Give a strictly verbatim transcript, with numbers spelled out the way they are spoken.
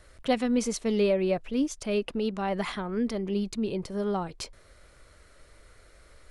Clever Missus Valeria, please take me by the hand and lead me into the light.